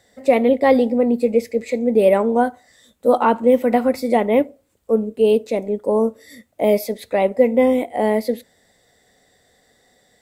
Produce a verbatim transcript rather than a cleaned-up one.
Channel का link मैं नीचे डिस्क्रिप्शन में दे रहा हूँ, तो आपने फटाफट से जाना है, उनके चैनल को सब्सक्राइब करना है।